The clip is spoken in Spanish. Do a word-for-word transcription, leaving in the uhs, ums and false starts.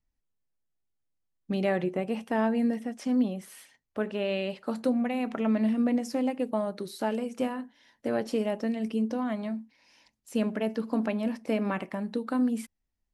Mira, ahorita que estaba viendo esta chemis, porque es costumbre, por lo menos en Venezuela, que cuando tú sales ya de bachillerato en el quinto año, siempre tus compañeros te marcan tu camisa